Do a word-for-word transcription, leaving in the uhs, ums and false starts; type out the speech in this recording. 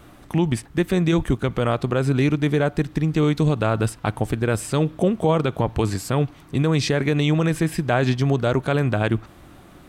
Clubes defendeu que o Campeonato Brasileiro deverá ter trinta e oito rodadas. A confederação concorda com a posição e não enxerga nenhuma necessidade de mudar o calendário.